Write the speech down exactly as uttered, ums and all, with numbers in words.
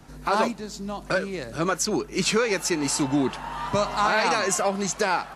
Also, hör, hör mal zu, ich höre jetzt hier nicht so gut. Aida ist auch nicht da.